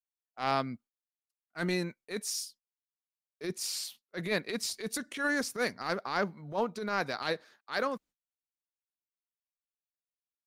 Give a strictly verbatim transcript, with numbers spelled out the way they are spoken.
Um, I mean, it's it's again, it's it's a curious thing. I I won't deny that. I I don't